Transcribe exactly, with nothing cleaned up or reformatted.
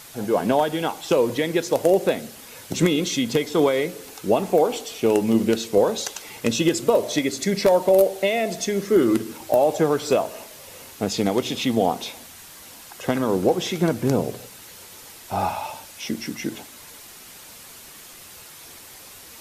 Do I? No, I do not. So Jen gets the whole thing, which means she takes away one forced. She'll move this for us. And she gets both. She gets two charcoal and two food all to herself. Let's see now, which did she want? I'm trying to remember, what was she going to build? Ah, shoot, shoot, shoot.